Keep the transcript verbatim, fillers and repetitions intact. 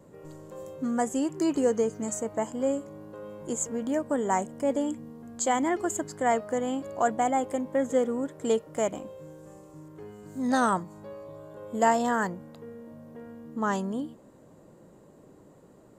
मज़ीद वीडियो देखने से पहले इस वीडियो को लाइक करें, चैनल को सब्सक्राइब करें और बेल आइकन पर ज़रूर क्लिक करें। नाम लायान, मायनी